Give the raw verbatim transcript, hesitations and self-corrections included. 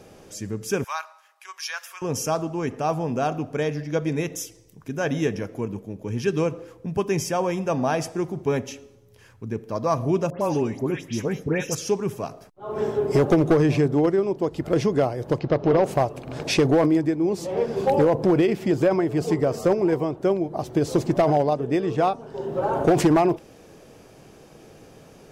É possível observar que o objeto foi lançado do oitavo andar do prédio de gabinetes, o que daria, de acordo com o corregedor, um potencial ainda mais preocupante. O deputado Arruda falou em coletiva à imprensa sobre o fato. Eu, como corregedor, eu não estou aqui para julgar, eu estou aqui para apurar o fato. Chegou a minha denúncia, eu apurei, fizemos uma investigação, levantamos as pessoas que estavam ao lado dele, já confirmaram.